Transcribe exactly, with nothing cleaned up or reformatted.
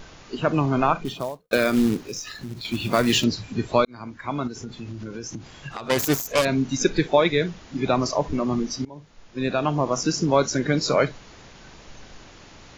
Ich habe nochmal nachgeschaut. Ähm, ist natürlich, weil wir schon so viele Folgen haben, kann man das natürlich nicht mehr wissen. Aber es ist ähm, die siebte Folge, die wir damals aufgenommen haben mit Simon. Wenn ihr da nochmal was wissen wollt, dann könnt ihr euch